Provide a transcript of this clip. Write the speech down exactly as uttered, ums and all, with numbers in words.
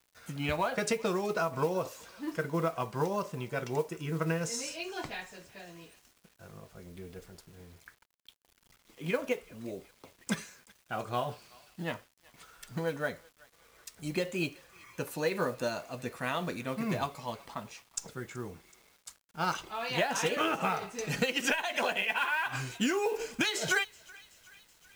You know what? Gotta take the road to Arbroath. Gotta go to Arbroath and you gotta go up to Inverness. And the English accent's kind of neat. I don't know if I can do a difference between... You don't get... Whoa. Alcohol? Yeah. I'm gonna drink. You get the the flavor of the of the Crown, but you don't get mm. the alcoholic punch. That's very true. Ah. Oh yeah. Yes. I it, exactly. You. This drink.